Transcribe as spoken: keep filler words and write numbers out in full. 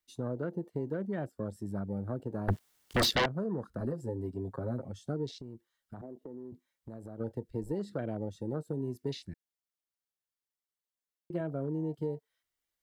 پیشنهادات تعدادی از فارسی زبان‌ها که در کشورهای مختلف زندگی می‌کنند آشنا بشیم و همچنین نظرات پزشک و روانشناس رو نیز بشنویم. و اون اینه که